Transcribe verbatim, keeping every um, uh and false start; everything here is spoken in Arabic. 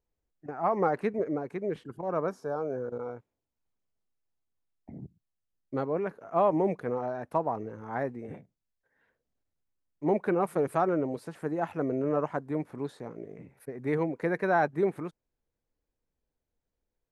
اه، ما اكيد ما اكيد مش لفاره بس يعني. ما بقول لك اه ممكن، آه طبعا عادي. ممكن اه فعلا المستشفى دي احلى من ان انا اروح اديهم فلوس يعني في ايديهم، كده كده هديهم فلوس.